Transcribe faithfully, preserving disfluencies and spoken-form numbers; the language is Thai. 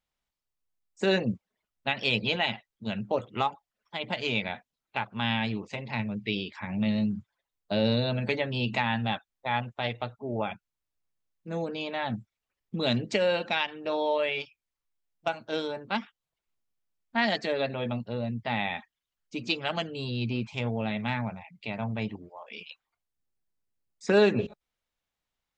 ซึ่งนางเอกนี่แหละเหมือนปลดล็อกให้พระเอกอะกลับมาอยู่เส้นทางดนตรีอีกครั้งหนึ่งเออมันก็จะมีการแบบการไปประกวดนู่นนี่นั่นเหมือนเจอกันโดยบังเอิญปะน่าจะเจอกันโดยบังเอิญแต่จริงๆแล้วมันมีดีเทลอะไรมากกว่านั้นแกต้องไปดูเอาเองซึ่ง